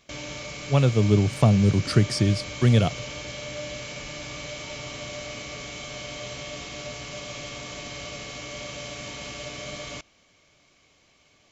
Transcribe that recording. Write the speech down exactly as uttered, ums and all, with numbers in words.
one of the little fun little tricks is bring it up.